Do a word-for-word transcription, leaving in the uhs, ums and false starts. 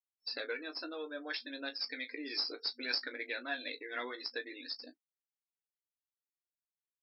Все обернется новыми мощными натисками кризиса, всплеском региональной и мировой нестабильности.